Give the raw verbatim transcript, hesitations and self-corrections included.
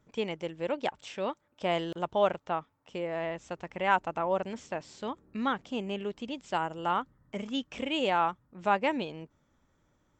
tiene del vero ghiaccio, che è la porta che è stata creata da Ornn stesso, ma che nell'utilizzarla ricrea vagamente